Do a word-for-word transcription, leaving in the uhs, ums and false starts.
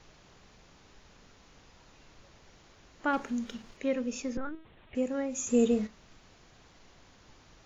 Папаньки первый сезон первая серия.